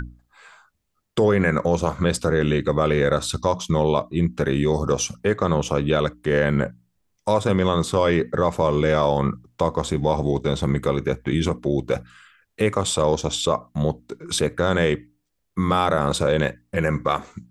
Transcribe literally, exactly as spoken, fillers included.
toinen osa Mestarien liigan välierässä kaksi nolla Interin johdos ekan osan jälkeen. A C Milan sai Rafael Leaon takaisin vahvuutensa, mikä oli tietty iso puute ekassa osassa, mutta sekään ei määräänsä en, enempää